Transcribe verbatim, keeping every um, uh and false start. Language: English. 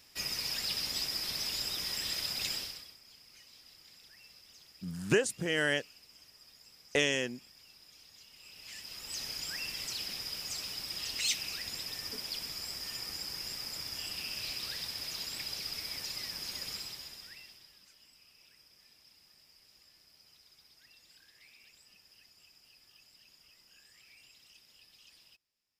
This parent and